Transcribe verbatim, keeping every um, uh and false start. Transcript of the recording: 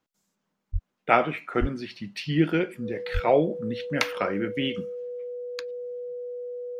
Dadurch können sich die Tiere in der Krau nicht mehr frei bewegen.